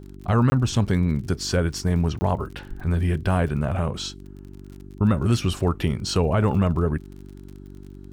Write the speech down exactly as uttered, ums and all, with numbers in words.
I remember something that said its name was Robert, and that he had died in that house. Remember, this was fourteen, so I don't remember every...